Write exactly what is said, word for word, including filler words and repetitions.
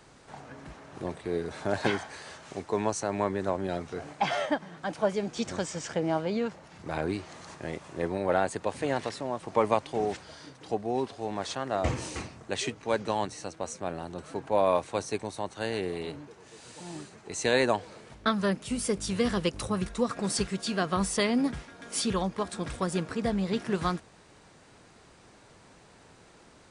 Donc euh, on commence à moins bien dormir un peu. Un troisième titre, ce serait merveilleux. Bah oui, oui. Mais bon voilà, c'est pas fait, hein, attention, hein, faut pas le voir trop, trop beau, trop machin. La, la chute pourrait être grande si ça se passe mal, hein, donc faut pas, faut rester concentré et, et serrer les dents. Invaincu cet hiver avec trois victoires consécutives à Vincennes, s'il remporte son troisième prix d'Amérique le vingt.